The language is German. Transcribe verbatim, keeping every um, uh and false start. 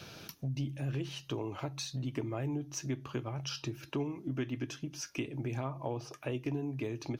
Die Errichtung hat die gemeinnützige Privatstiftung über die Betriebs GmbH aus eigenen Geldmitteln